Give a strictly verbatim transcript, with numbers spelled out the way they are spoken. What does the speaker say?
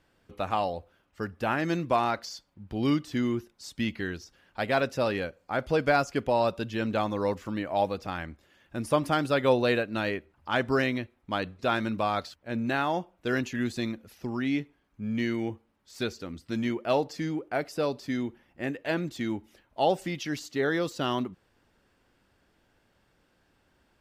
the Howl for Diamondbox Bluetooth speakers. I got to tell you, I play basketball at the gym down the road from me all the time. And sometimes I go late at night. I bring my Diamondbox, and now they're introducing three new systems. The new L two, X L two, and M two all feature stereo sound.